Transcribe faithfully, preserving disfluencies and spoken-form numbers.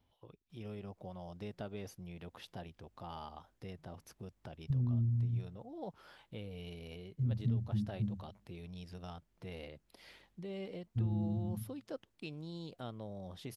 いろいろこのデータベース入力したりとか、データを作ったりうとかっていん。うのを、えーまあ、うん。自動化したいとかっていうニーズがあって、で、えっうと、ん。そういった時に、あの、シス